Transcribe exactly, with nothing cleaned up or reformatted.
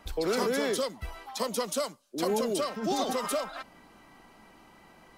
저를 참참참 참참참 참참참 참참참